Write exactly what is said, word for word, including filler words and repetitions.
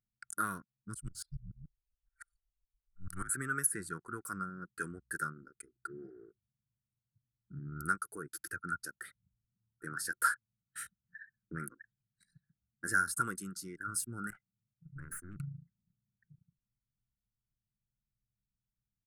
あ、もしもし。お休みのメッセージ送ろうかなって思ってたんだけど、うーん、なんか声聞きたくなっちゃって、電話しちゃった。ごめんごめん。じゃあ明日も一日楽しもうね。おやすみ。